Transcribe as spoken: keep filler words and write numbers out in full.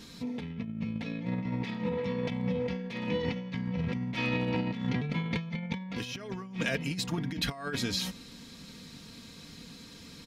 The showroom at Eastwood Guitars is